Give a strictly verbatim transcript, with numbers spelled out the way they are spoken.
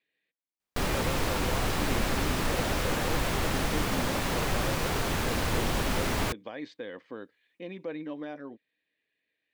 Advice there for anybody, no matter